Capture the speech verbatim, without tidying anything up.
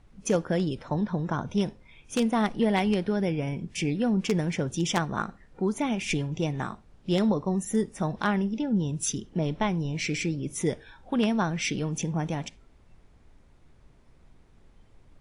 就可以统统搞定。现在越来越多的人只用智能手机上网，不再使用电脑。连我公司从二零一六年起，每半年实施一次互联网使用情况调查。